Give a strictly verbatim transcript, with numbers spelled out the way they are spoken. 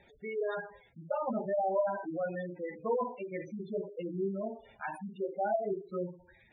Y vamos a hacer ahora igualmente dos ejercicios en uno, así que para esto